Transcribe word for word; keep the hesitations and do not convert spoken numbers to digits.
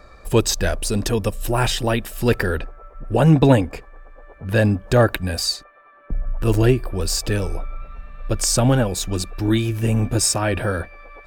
Footsteps until the flashlight flickered. One blink, then darkness. The lake was still, but someone else was breathing beside her,